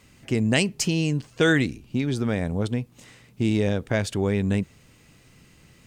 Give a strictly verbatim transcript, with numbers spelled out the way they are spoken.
In nineteen thirty, he was the man, wasn't he? He uh, passed away in nineteen